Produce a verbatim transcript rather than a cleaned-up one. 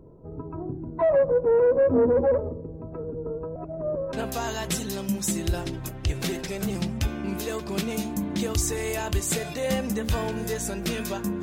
Nan paradis l'amour c'est là, que m'vle connaître, m'vle connaître, que c'est A B C D, m'devant m'descendre bien bas.